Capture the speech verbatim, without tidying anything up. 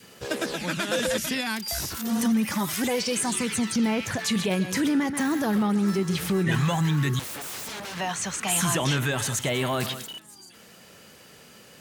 C'est Axe. Ton écran Full H D cent sept centimètres, tu le gagnes tous les matins dans le morning de Diffoul. Le morning de Diffoul. neuf heures sur Skyrock. six heures neuf heures sur Skyrock.